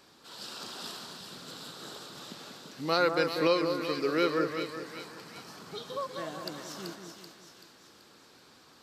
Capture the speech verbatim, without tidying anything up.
He might have been floating from the river.